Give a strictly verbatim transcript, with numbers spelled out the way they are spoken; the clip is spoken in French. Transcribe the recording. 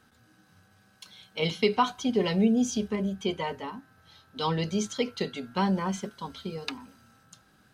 Elle fait partie de la municipalité d'Ada, dans le district du Banat septentrional.